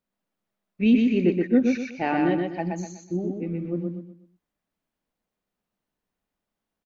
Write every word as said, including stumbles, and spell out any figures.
Wie viele Kirschkerne kannst du im Mund